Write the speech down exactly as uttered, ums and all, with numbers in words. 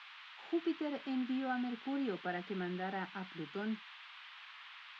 Júpiter envió a Mercurio para que mandara a Plutón.